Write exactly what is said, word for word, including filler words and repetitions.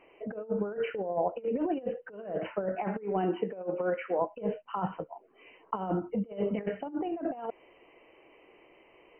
to go virtual. It really is good for everyone to go virtual if possible. Um, there's something about